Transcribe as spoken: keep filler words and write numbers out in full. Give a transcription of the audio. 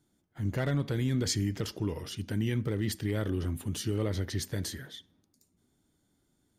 Encara no tenien decidit els colors i tenien previst triar-los en funció de les existències.